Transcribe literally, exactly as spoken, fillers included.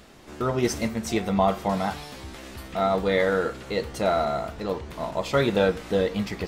earliest infancy of the mod format, uh, where it uh, it'll I'll show you the the intricacies